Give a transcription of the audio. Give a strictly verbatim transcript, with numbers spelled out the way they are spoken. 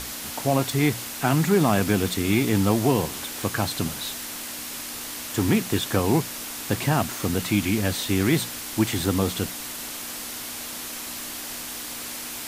quality and reliability in the world for customers. To meet this goal, the cab from the T D S series, which is the most